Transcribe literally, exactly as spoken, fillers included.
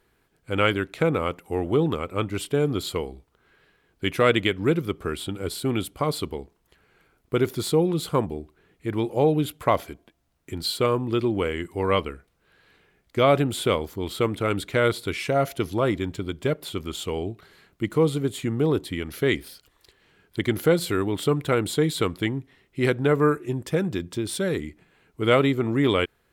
and either cannot or will not understand the soul. They try to get rid of the person as soon as possible. But if the soul is humble, it will always profit in some little way or other. God himself will sometimes cast a shaft of light into the depths of the soul because of its humility and faith. The confessor will sometimes say something he had never intended to say, without even realizing